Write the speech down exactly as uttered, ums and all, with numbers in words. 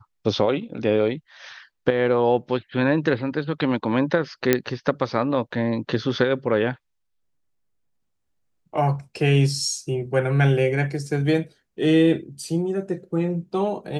pues hoy, el día de hoy. Pero pues suena interesante eso que me comentas. ¿Qué, qué está pasando? ¿Qué, qué sucede por allá? Ok, sí, bueno, me alegra que estés bien. Eh, sí, mira, te cuento.